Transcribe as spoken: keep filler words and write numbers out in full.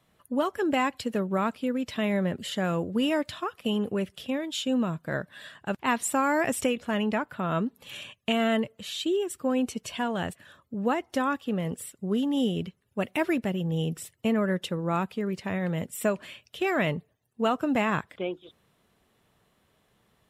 Welcome back to the Rock Your Retirement Show. We are talking with Karen Schumacher of Afsar Estate Planning dot com, and she is going to tell us what documents we need, what everybody needs in order to rock your retirement. So, Karen, welcome back. Thank you.